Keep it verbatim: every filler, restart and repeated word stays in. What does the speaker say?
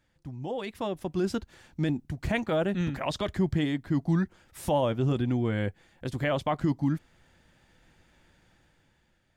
Du må ikke for, for Blizzard, men du kan gøre det. Mm. Du kan også godt købe, købe guld for, hvad hedder det nu, øh, altså du kan også bare købe guld.